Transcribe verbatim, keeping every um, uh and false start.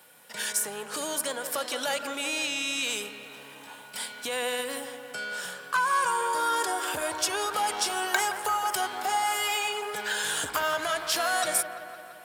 saying who's gonna fuck you like me? Yeah, I don't wanna hurt you, but you live for the pain. I'm not trying to